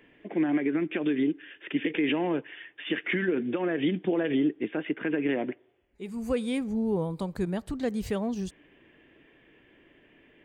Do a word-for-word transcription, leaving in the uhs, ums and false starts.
Donc on a un magasin de cœur de ville, ce qui fait que les gens euh, circulent dans la ville pour la ville. Et ça, c'est très agréable. Et vous voyez, vous, en tant que maire, toute la différence juste